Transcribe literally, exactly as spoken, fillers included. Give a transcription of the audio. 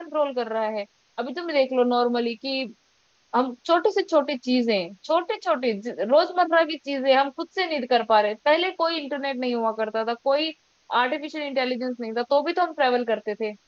Control कर रहा है। अभी तुम देख लो नॉर्मली कि हम छोटी से छोटी चीजें, छोटी छोटी रोजमर्रा की चीजें हम खुद से नहीं कर पा रहे। पहले कोई इंटरनेट नहीं हुआ करता था, कोई आर्टिफिशियल इंटेलिजेंस नहीं था, तो भी तो हम ट्रेवल करते थे।